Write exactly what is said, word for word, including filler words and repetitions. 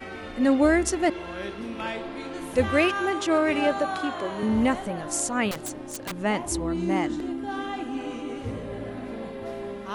In the words of it, the great majority of the people knew nothing of sciences, events, or men.